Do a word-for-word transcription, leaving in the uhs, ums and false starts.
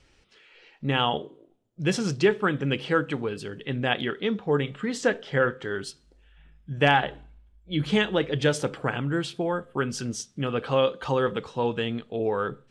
Now, this is different than the character wizard in that you're importing preset characters that you can't like adjust the parameters for. For instance, you know, the color, color of the clothing or